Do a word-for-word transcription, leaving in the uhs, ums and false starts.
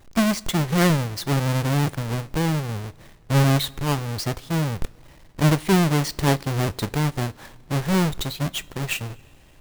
These two hands, one on the other, were bony, Mary's palms adhered, and the fingers tightly held together were hurt at each pressure.